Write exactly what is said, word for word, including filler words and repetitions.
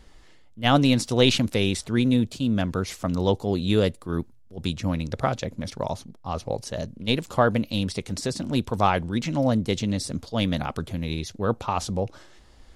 Now in the installation phase, three new team members from the local U E D group will be joining the project, Mister Oswald said. Native Carbon aims to consistently provide regional indigenous employment opportunities where possible